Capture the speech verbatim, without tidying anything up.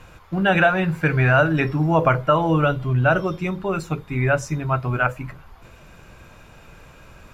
Una grave enfermedad le tuvo apartado durante un largo tiempo de su actividad cinematográfica.